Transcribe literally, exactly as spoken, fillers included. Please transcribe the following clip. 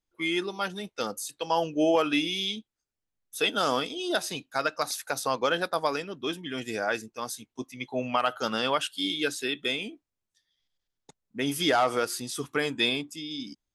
tranquilo, mas nem tanto. Se tomar um gol ali, sei não. E assim, cada classificação agora já tá valendo dois milhões de reais. Então, assim, pro time como o Maracanã, eu acho que ia ser bem, bem viável, assim, surpreendente. E,